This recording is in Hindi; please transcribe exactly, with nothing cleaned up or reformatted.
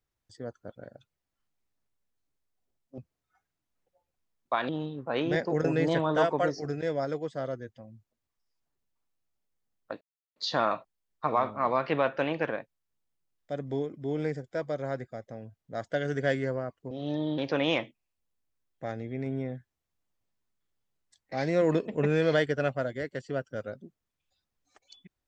ऐसी बात कर रहा है यार। पानी भाई मैं तो उड़ नहीं उड़ने वालों सकता को पर भी। उड़ने वालों को सहारा देता हूँ। अच्छा, हवा हाँ। हवा की बात तो नहीं कर रहे? पर बोल बोल नहीं सकता पर राह दिखाता हूँ। रास्ता कैसे दिखाएगी हवा आपको? हम्म, नहीं तो नहीं है। पानी भी नहीं है। पानी और उड़, उड़ने में भाई कितना फर्क है, कैसी बात कर रहा है तू?